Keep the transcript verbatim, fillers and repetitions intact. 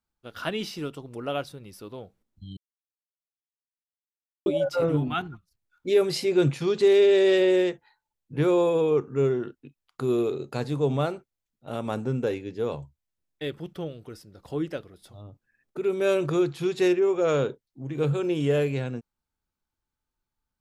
그러니까 가니쉬로 조금 올라갈 수는 있어도 음. 이 재료만 이 음식은 주재료를 그 가지고만 아, 만든다 이거죠. 네, 보통 그렇습니다. 거의 다 그렇죠. 아, 그러면 그 주재료가 우리가 흔히 이야기하는